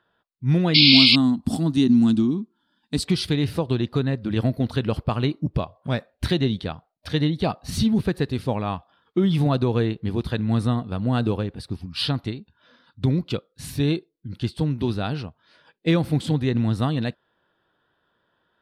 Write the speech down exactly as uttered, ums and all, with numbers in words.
mon N moins un prend des N moins deux. Est-ce que je fais l'effort de les connaître, de les rencontrer, de leur parler ou pas? Ouais. Très délicat. Très délicat. Si vous faites cet effort-là, eux, ils vont adorer, mais votre N moins un va moins adorer parce que vous le chantez. Donc, c'est une question de dosage. Et en fonction des N moins un, il y en a